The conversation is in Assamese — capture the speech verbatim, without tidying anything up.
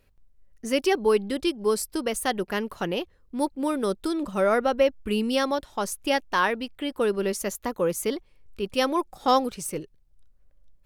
যেতিয়া বৈদ্যুতিক বস্তু বেচা দোকানখনে মোক মোৰ নতুন ঘৰৰ বাবে প্ৰিমিয়ামত সস্তীয়া তাঁৰ বিক্ৰী কৰিবলৈ চেষ্টা কৰিছিল তেতিয়া মোৰ খং উঠিছিল।